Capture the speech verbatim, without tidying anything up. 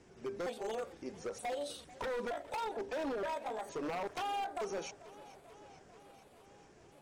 de dois mil e dezesseis, com o tempo em todas as